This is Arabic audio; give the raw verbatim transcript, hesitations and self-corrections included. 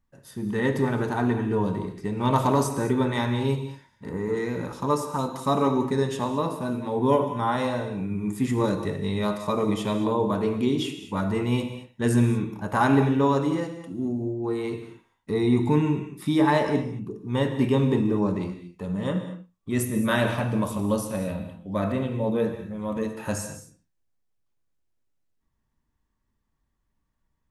في بداياتي وانا بتعلم اللغة ديت، لانه انا خلاص تقريبا يعني ايه، إيه، خلاص هتخرج وكده ان شاء الله. فالموضوع معايا مفيش وقت، يعني هتخرج ان شاء الله وبعدين جيش وبعدين ايه لازم اتعلم اللغة ديت، ويكون في عائد مادي جنب اللغة دي تمام يسند معايا لحد ما اخلصها يعني، وبعدين الموضوع الموضوع يتحسن.